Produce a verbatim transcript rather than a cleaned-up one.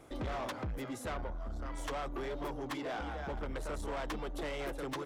Bibi Samo, Swagwe Mohubida, Open Messa Swadi Mochain at the